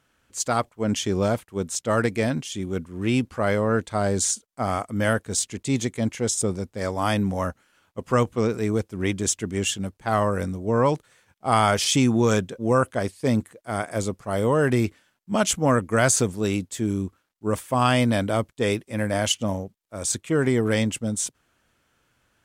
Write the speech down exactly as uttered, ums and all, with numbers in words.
stopped when she left, would start again. She would reprioritize uh, America's strategic interests so that they align more appropriately with the redistribution of power in the world. Uh, she would work, I think, uh, as a priority much more aggressively to refine and update international uh, security arrangements.